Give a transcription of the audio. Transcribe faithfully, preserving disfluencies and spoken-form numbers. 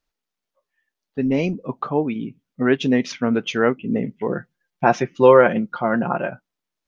The name Ocoee originates from the Cherokee name for "Passiflora incarnata".